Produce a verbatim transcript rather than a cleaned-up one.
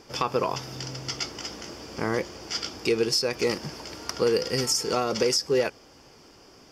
pop it off. Alright, give it a second. Let it, it's uh, basically at